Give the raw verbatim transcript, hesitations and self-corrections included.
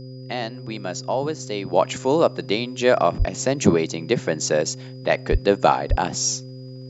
And we must always stay watchful of the danger of accentuating differences that could divide us.